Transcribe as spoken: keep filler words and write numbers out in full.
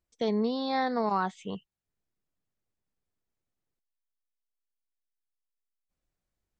tenían o así.